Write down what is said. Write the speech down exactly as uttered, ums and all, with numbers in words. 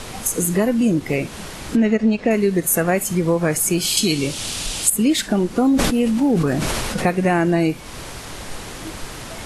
с горбинкой. Наверняка любит совать его во все щели. Слишком тонкие губы, когда она их